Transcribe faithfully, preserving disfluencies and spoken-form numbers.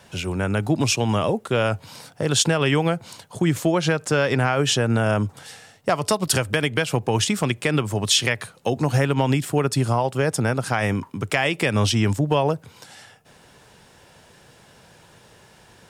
seizoen. En uh, Goedmanson uh, ook. Uh, hele snelle jongen. Goede voorzet uh, in huis. En uh, ja, wat dat betreft ben ik best wel positief. Want ik kende bijvoorbeeld Schrek ook nog helemaal niet voordat hij gehaald werd. En hè, dan ga je hem bekijken en dan zie je hem voetballen.